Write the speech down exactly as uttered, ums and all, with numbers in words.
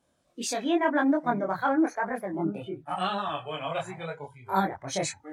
Y seguían hablando cuando bajaban los cabros del monte. Ah, bueno, ahora sí que la he cogido. Ahora, pues eso.